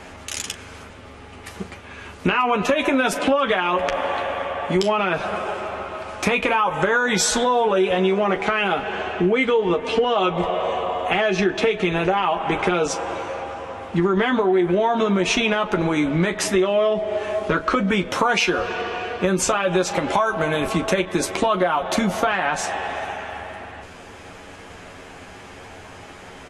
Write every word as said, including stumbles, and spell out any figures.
Now when taking this plug out, you want to take it out very slowly, and you want to kind of wiggle the plug as you're taking it out, because you remember we warm the machine up and we mix the oil. There could be pressure inside this compartment, and if you take this plug out too fast,